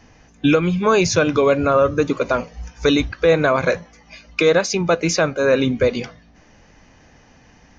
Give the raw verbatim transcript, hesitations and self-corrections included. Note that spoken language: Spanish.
Lo mismo hizo el gobernador de Yucatán, Felipe Navarrete, que era simpatizante del Imperio.